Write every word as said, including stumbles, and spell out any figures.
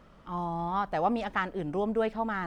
อ๋อแต่ว่ามีอาการอื่นร่วมด้วยเข้ามา